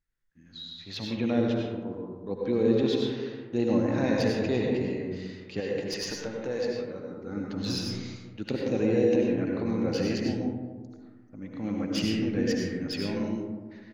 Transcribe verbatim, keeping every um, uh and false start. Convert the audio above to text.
Si son millonarios por, por propio de ellos, de no deja de ser que, que, que, hay- que exista tanta desigualdad, ¿verdad? Entonces, yo trataría de terminar con el racismo, también con el machismo y la discriminación,